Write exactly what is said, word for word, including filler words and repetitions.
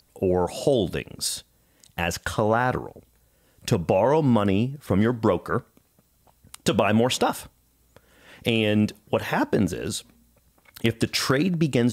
or holdings as collateral to borrow money from your broker to buy more stuff. And what happens is, if the trade begins